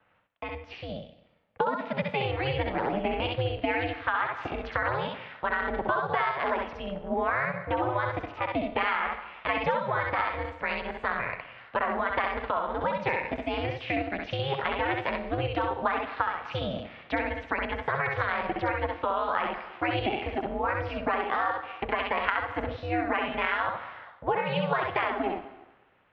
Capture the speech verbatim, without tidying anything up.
and tea. Both for the same reason, really. They make me very hot internally. When I'm in the bubble bath, I like to be warm. No one wants a tepid bath, and I don't want that in the spring and the summer. But I want that in the fall and the winter. The same is true for tea. I notice I really don't like hot tea during the spring and the summertime, but during the fall, I crave it because it warms you right up. In fact, I have some here right now. What are you like that with?